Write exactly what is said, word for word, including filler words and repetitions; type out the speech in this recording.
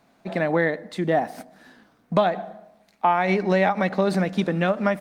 and I wear it to death. But I lay out my clothes and I keep a note in my